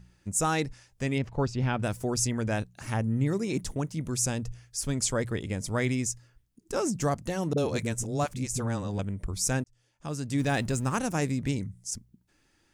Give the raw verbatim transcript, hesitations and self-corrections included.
inside. Then, of course, you have that four-seamer that had nearly a twenty percent swing strike rate against righties. It does drop down, though, against lefties to around eleven percent. How does it do that? It does not have I V B.